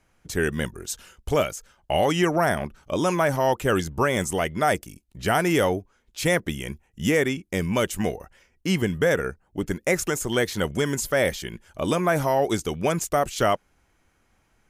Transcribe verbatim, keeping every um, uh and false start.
members. Plus, all year round, Alumni Hall carries brands like Nike, Johnny O, Champion, Yeti, and much more. Even better, with an excellent selection of women's fashion, Alumni Hall is the one-stop shop